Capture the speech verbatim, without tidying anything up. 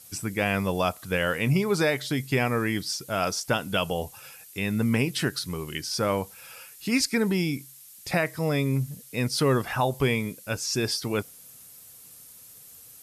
is the guy on the left there, and he was actually Keanu Reeves' uh, stunt double in the Matrix movies. So he's going to be tackling and sort of helping assist with